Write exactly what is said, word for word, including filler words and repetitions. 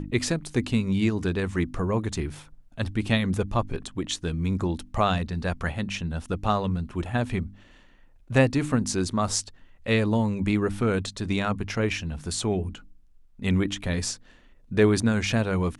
except the king yielded every prerogative, and became the puppet which the mingled pride and apprehension of the Parliament would have him, their differences must ere long be referred to the arbitration of the sword, in which case there was no shadow of